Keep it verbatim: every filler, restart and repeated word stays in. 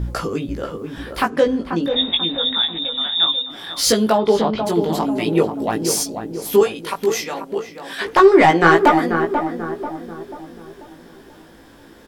可以了，它跟你身高多少、体重多少没有关系，所以它不需要问。当然啦、啊，当然啦、啊，当然啦、啊，当然啦、啊。